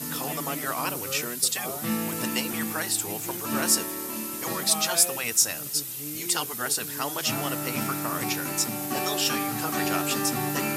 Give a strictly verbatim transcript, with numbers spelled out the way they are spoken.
Call them on your auto insurance too with the Name Your Price tool from Progressive. It works just the way it sounds. You tell Progressive how much you want to pay for car insurance, and they'll show you coverage options that